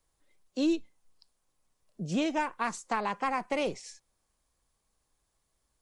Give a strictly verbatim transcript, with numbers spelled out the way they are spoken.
y llega hasta la cara tres.